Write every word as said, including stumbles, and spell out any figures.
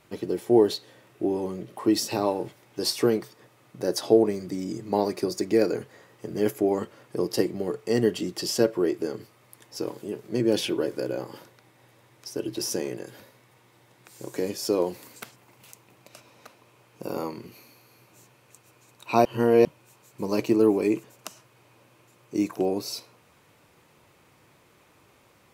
molecular force will increase how the strength that's holding the molecules together, and therefore it'll take more energy to separate them. So, you know, maybe I should write that out instead of just saying it. Okay, so um, higher molecular weight equals